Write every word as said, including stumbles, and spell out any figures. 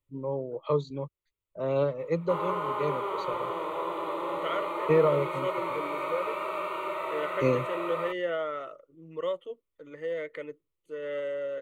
وحزنه آه، ادى دور جامد بصراحة. تعرف ايه ايش رأيك انت المفضل فيه؟ بالنسبة لي؟ آه، ايه. حتة إن هي مراته اللي هي كانت